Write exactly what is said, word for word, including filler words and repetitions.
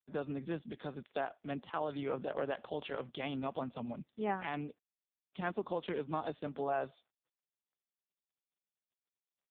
doesn't exist because it's that mentality of that or that culture of ganging up on someone. Yeah. And cancel culture is not as simple as